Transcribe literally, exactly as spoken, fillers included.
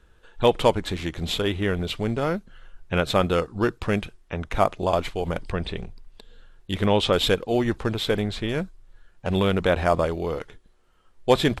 Help topics, as you can see here in this window, and it's under Rip Print and Cut Large Format Printing. You can also set all your printer settings here and learn about how they work. What's important